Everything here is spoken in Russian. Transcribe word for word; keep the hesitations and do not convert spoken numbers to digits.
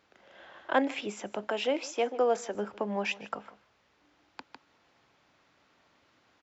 Анфиса, покажи всех голосовых помощников.